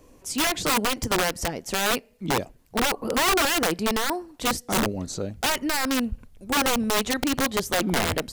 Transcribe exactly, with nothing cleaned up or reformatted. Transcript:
So you actually went to the websites, right? Yeah. Well, who are they? Do you know? Just I don't want to say. Uh, no, I mean, were they major people, just like no. randoms?